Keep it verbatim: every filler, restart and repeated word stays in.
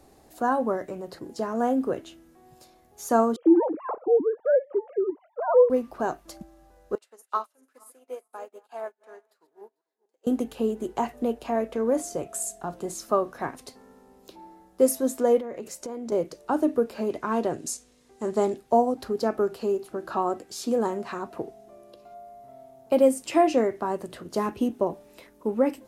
flower in the Tujia language. So quilt, which was often preceded by the character Tu, to indicate the ethnic characteristics of this folk craft. This was later extended to other brocade items, and then all Tujia brocades were called Xilan Kapu. It is treasured by the Tujia people, who recognize